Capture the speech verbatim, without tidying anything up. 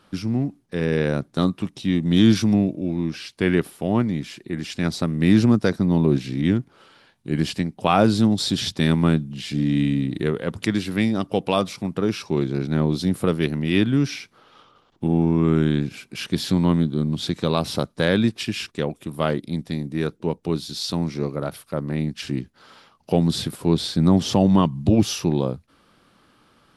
É, tanto que mesmo os telefones, eles têm essa mesma tecnologia, eles têm quase um sistema de... É, é porque eles vêm acoplados com três coisas, né? Os infravermelhos, os... esqueci o nome do não sei o que lá, satélites, que é o que vai entender a tua posição geograficamente como se fosse não só uma bússola,